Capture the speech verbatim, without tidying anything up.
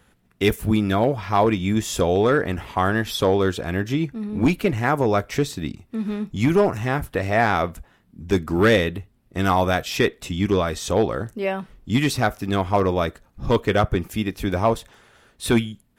if we know how to use solar and harness solar's energy, mm-hmm. we can have electricity. Mm-hmm. You don't have to have the grid and all that shit to utilize solar. Yeah. You just have to know how to like hook it up and feed it through the house. So y-